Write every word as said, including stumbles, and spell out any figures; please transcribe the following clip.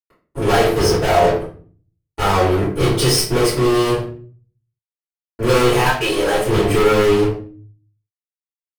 life is about. Um, it just makes me really happy, and I can enjoy